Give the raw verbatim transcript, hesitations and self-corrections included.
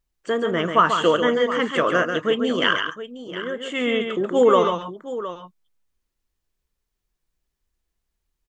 真的没话说，但是看久了也会腻啊。我们就去徒步咯。